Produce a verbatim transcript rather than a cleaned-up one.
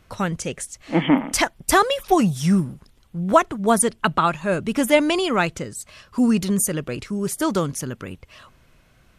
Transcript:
context. Mm-hmm. T- tell me for you, what was it about her? Because there are many writers who we didn't celebrate, who we still don't celebrate.